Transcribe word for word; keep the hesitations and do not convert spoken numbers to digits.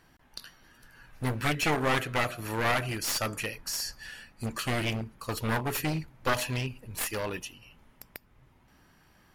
McBridger wrote about a variety of subjects, including cosmography, botany and theology.